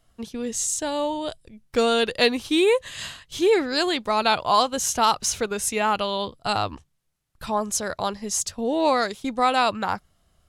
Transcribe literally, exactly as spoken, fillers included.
He was so good, and he he really brought out all the stops for the Seattle um concert on his tour. He brought out Mac